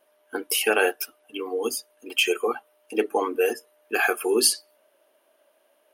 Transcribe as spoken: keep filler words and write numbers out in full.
am tekriṭ, lmut, leǧruḥ, lbumbat, leḥbus.